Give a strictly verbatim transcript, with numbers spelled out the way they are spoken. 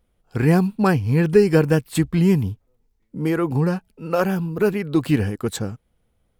ऱ्याम्पमा हिँड्दै गर्दा चिप्लिएँ नि। मेरो घुँडा नराम्ररी दुखिरहेको छ।